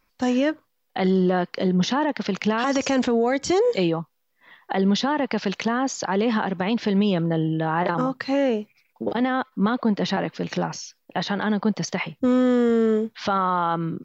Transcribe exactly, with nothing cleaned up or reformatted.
طيب المشاركة في الكلاس هذا كان في وورتون؟ أيوه المشاركة في الكلاس عليها أربعين بالمية من العلامة. أوكي. وأنا ما كنت أشارك في الكلاس عشان أنا كنت أستحي. مم. ف